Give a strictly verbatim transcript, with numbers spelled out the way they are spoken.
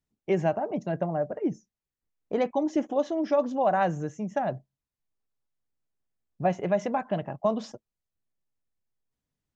Exatamente, nós estamos lá para isso. Ele é como se fosse uns Jogos Vorazes, assim, sabe? Vai, ser- vai ser bacana, cara. Quando, sa-